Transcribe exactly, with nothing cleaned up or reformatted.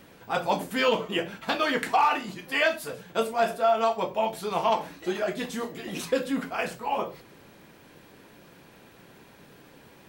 I'm, I'm feeling you. I know you're partying, you're dancing. That's why I started out with bumps in the hump. So I get you, get you guys going.